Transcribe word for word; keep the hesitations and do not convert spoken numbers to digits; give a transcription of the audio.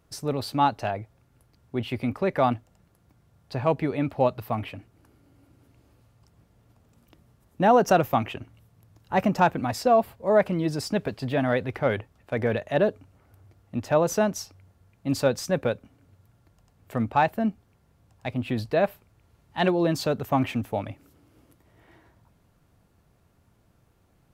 this little smart tag, which you can click on to help you import the function. Now let's add a function. I can type it myself, or I can use a snippet to generate the code. If I go to Edit, IntelliSense, Insert Snippet, from Python, I can choose def, and it will insert the function for me.